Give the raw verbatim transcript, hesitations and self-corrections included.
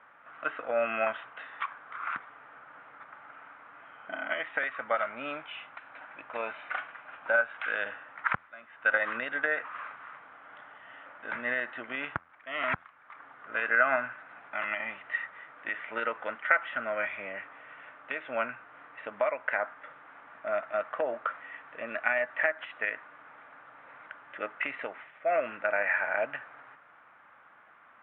It's almost, I say it's about an inch, because that's the length that I needed it. It needed to be, and later on I made this little contraption over here. This one is a bottle cap, uh, a Coke, and I attached it to a piece of foam that I had.